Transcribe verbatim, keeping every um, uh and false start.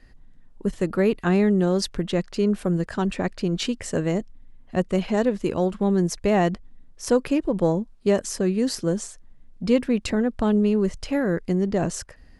with the great iron nose projecting from the contracting cheeks of it, at the head of the old woman's bed, so capable, yet so useless, did return upon me with terror in the dusk.